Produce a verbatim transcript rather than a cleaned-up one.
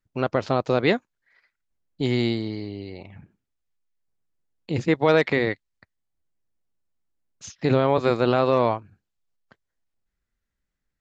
una persona todavía. Y, y sí puede que, si lo vemos desde el lado